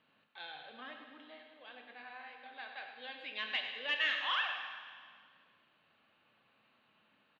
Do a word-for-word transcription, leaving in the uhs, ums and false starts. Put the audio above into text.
เอ่อ ไม่ก็พูดเล่น อะไรก็ได้ ก็แล้วแต่เพื่อนสิ งานแต่งเพื่อนน่ะ โอ๊ย